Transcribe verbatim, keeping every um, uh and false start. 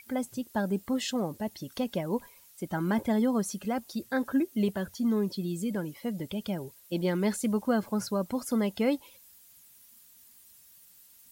plastique par des pochons en papier cacao. C'est un matériau recyclable qui inclut les parties non utilisées dans les fèves de cacao. Eh bien, merci beaucoup à François pour son accueil.